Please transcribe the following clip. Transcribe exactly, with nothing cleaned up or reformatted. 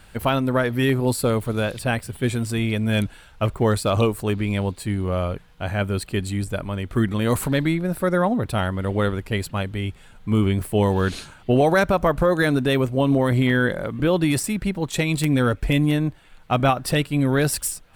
finding the right vehicle, so for that tax efficiency, and then, of course, uh, hopefully being able to uh, have those kids use that money prudently, or for maybe even for their own retirement, or whatever the case might be moving forward. Well, we'll wrap up our program today with one more here. Uh, Bill, do you see people changing their opinion about taking risks